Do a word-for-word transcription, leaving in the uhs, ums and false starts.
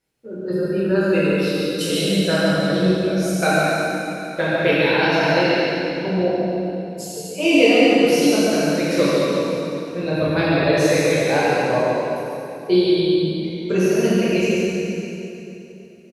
Esas vibras de los ochentas, noventas, tan, tan pegadas a él, como él era como sí bastante exótico en la forma de moverse, de bailar, de todo. Y precisamente ese